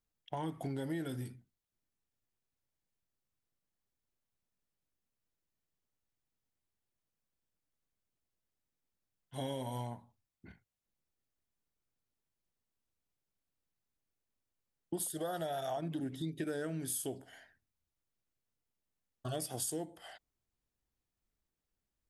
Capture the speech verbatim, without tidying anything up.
اه تكون جميلة دي. اه اه. بص بقى، انا عندي روتين كده يومي الصبح. انا اصحى الصبح،